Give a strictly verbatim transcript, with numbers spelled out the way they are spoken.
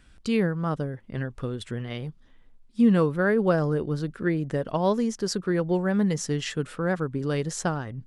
"Dear mother," interposed Renee, "you know very well it was agreed that all these disagreeable reminiscences should forever be laid aside.